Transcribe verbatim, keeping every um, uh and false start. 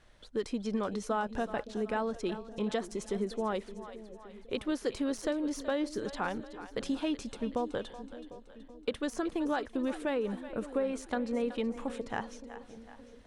that he did not desire perfect legality in justice to his wife. It was that he was so indisposed at the time that he hated to be bothered. It was something like the refrain of Gray's Scandinavian Prophetess.